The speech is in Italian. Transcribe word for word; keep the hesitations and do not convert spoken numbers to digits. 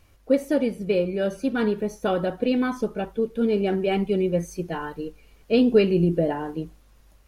Questo risveglio si manifestò dapprima soprattutto negli ambienti universitari e in quelli liberali.